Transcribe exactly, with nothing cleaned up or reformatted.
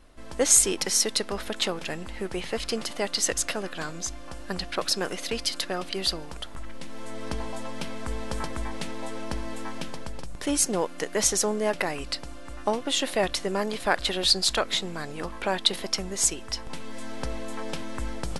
This seat is suitable for children who weigh fifteen to thirty-six kilograms and approximately three to twelve years old. Please note that this is only a guide. Always refer to the manufacturer's instruction manual prior to fitting the seat.